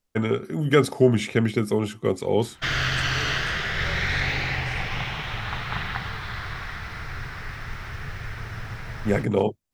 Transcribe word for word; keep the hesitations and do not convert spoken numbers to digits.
Eine, irgendwie ganz komisch, ich kenne mich da jetzt auch nicht so ganz aus. Ja, genau.